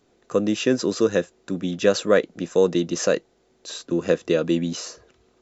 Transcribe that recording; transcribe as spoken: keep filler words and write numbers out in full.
conditions also have to be just right before they decides to have their babies